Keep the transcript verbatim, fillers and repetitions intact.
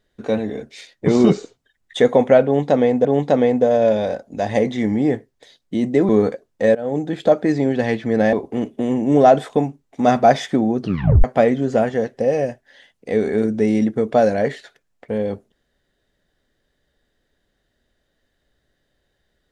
carregando. Eu tinha comprado um também, da- um também da, da Redmi e deu. Era um dos topzinhos da Redmi, né? Um, um, um lado ficou mais baixo que o outro. Já parei de usar, já até eu, eu dei ele pro meu padrasto. Pra...